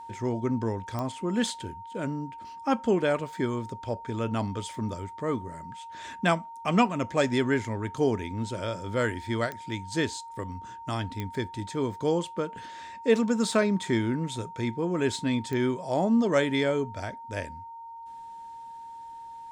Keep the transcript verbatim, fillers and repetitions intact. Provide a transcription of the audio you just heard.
organ broadcasts were listed, and I pulled out a few of the popular numbers from those programmes. Now, I'm not going to play the original recordings, uh, very few actually exist from nineteen fifty-two, of course, but it'll be the same tunes that people were listening to on the radio back then.